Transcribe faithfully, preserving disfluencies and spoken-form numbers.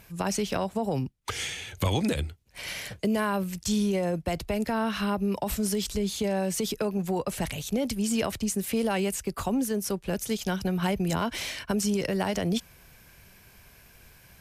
weiß ich auch warum. Warum denn? Na, die Bad-Banker haben offensichtlich äh, sich irgendwo verrechnet. Wie sie auf diesen Fehler jetzt gekommen sind, so plötzlich nach einem halben Jahr, haben sie äh, leider nicht